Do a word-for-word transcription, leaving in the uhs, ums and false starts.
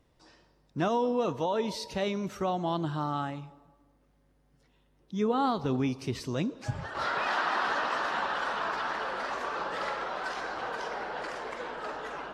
No, a voice came from on high. You are the weakest link.